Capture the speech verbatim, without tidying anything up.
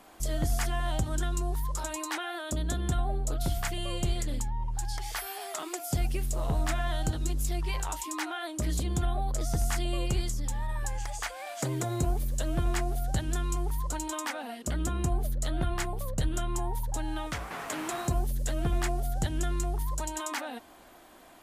To the side when I move, call you mine, and I know what you're feeling. I'ma take you for a ride, let me take it off your mind, cause you know it's a season. And I move, and I move, and I move when I ride. And I move, and I move, and I move when I ride. And I move, and I move, and I move when I ride.